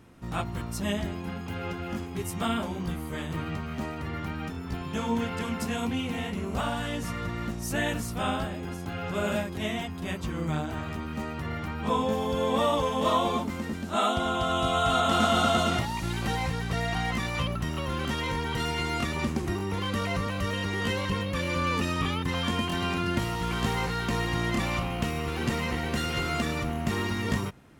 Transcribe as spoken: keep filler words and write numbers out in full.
I pretend it's my only friend. No, it don't tell me any lies, satisfies, but I can't catch your eye. Oh, oh, oh, ah.